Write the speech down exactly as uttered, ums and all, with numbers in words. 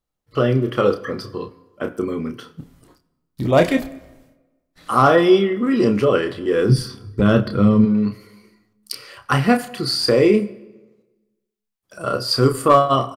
Playing the Twilight Principle at the moment. You like it? I really enjoy it, yes. That um, I have to say, uh, so far